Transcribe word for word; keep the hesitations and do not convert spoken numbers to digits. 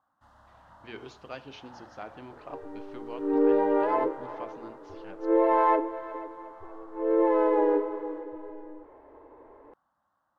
Wir österreichischen Sozialdemokraten befürworten einen modernen, umfassenden Sicherheitspaket.